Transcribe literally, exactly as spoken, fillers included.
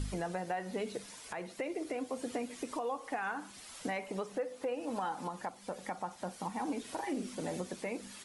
E, na verdade, gente, aí de tempo em tempo você tem que se colocar, né, que você tem uma, uma capacitação realmente para isso, né? Você tem